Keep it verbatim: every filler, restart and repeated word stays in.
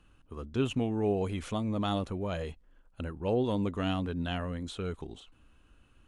With a dismal roar he flung the mallet away, and it rolled on the ground in narrowing circles.